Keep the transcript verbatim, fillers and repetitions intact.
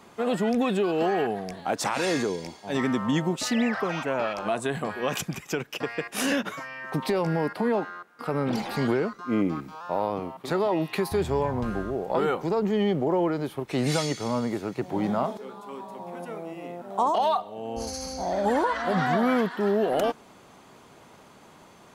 이거 좋은 거죠. 아, 잘해야죠. 아니, 근데 미국 시민권자 맞아요. 같은데 저렇게. 국제 업무 통역하는 친구예요? 음. 아, 제가 욱했어요, 저 화면 보고. 아니, 구단 주님이 뭐라고 그랬는데 저렇게 인상이 변하는 게 저렇게 보이나? 저, 저, 저 표정이. 어? 어? 어? 어, 뭐예요, 또? 어?